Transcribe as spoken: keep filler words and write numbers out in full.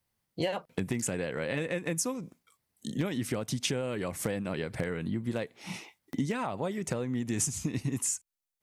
Yep. And things like that, right? And, and and so, you know, if you're a teacher, your friend, or your parent, you'll be like, yeah, why are you telling me this? It's